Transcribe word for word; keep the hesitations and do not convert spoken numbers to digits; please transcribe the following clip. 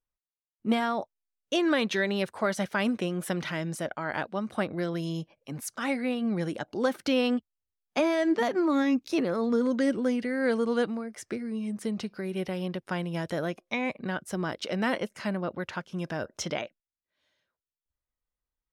Now, in my journey, of course, I find things sometimes that are at one point really inspiring, really uplifting. And then, like, you know, a little bit later, a little bit more experience integrated, I end up finding out that, like, eh, not so much. And that is kind of what we're talking about today.